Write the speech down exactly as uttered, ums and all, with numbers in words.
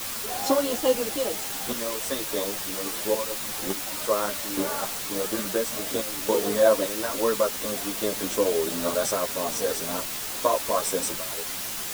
So what do you say to the kids? You know, same thing. You know, Florida, we try to, you know, do the best we can with what we have and not worry about the things we can't control. You know, that's our process and our thought process about it.